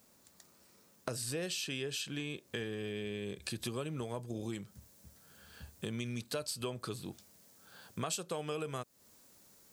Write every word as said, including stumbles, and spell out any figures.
אז זה שיש לי אה, קריטריונים נורא ברורים, אה, מין מיטת סדום כזו. מה שאתה אומר למעשה,